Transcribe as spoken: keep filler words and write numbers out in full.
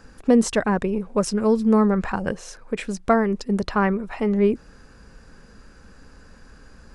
Westminster Abbey was an old Norman palace which was burnt in the time of Henry